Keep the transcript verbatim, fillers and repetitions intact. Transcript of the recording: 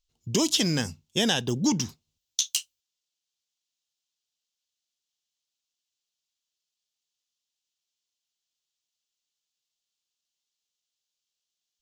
Dokin nan yana da gudu.